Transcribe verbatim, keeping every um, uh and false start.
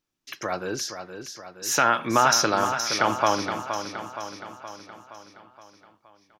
Brothers, brothers, brothers, Saint Marcelin, Champagne.